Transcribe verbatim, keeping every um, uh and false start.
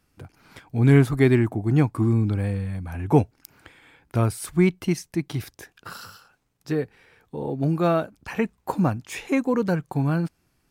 오늘 소개해드릴 곡은요, 그 노래 말고 The Sweetest Gift. 아, 이제 어, 뭔가 달콤한, 최고로 달콤한